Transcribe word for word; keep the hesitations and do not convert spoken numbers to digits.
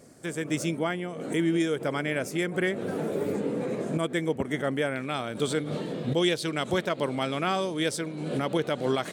sesenta y cinco años, he vivido de esta manera siempre, no tengo por qué cambiar en nada. Entonces voy a hacer una apuesta por Maldonado, voy a hacer una apuesta por la